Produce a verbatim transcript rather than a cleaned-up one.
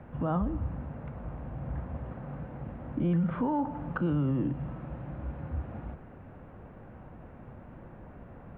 Marie, il faut que